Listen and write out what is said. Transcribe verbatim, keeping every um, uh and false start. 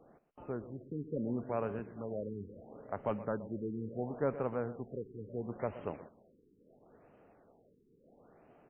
Existe um caminho para a gente melhorar a qualidade de vida do povo, que é através do processo de educação.